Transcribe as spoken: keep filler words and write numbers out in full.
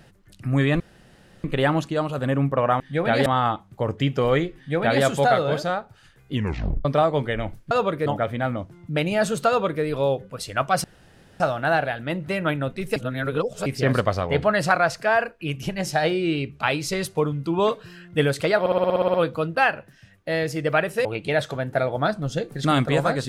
Muy bien. Creíamos que íbamos a tener un programa yo venía... que había cortito hoy, yo que había asustado, poca cosa, ¿eh? Y nos hemos encontrado con que no. Porque no, que al final no. Venía asustado porque digo, pues si no pasa nada realmente, no hay noticias, no hay noticias. Siempre pasa algo. Te pones a rascar y tienes ahí países por un tubo de los que hay algo que contar. Eh, si te parece, o que quieras comentar algo más, no sé. No, empieza que sí.